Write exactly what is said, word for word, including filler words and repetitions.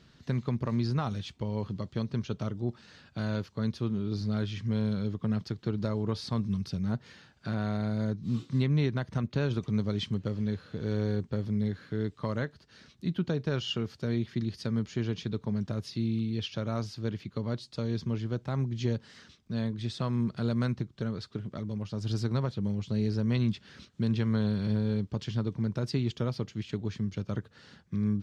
ten kompromis znaleźć. Po chyba piątym przetargu w końcu znaleźliśmy wykonawcę, który dał rozsądną cenę. Niemniej jednak tam też dokonywaliśmy pewnych, pewnych korekt i tutaj też w tej chwili chcemy przyjrzeć się dokumentacji i jeszcze raz zweryfikować, co jest możliwe tam, gdzie, gdzie są elementy, które, z których albo można zrezygnować, albo można je zamienić. Będziemy patrzeć na dokumentację i jeszcze raz oczywiście ogłosimy przetarg